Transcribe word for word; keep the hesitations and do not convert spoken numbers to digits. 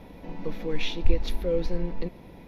before she gets frozen in